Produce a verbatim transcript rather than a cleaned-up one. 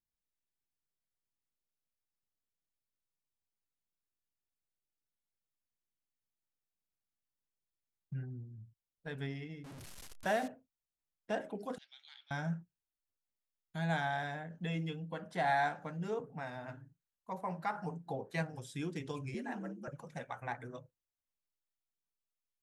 Ừ. Tại vì Tết Tết cũng có thể mà, hay là đi những quán trà quán nước mà có phong cách một cổ trang một xíu thì tôi nghĩ là mình vẫn có thể mặc lại được.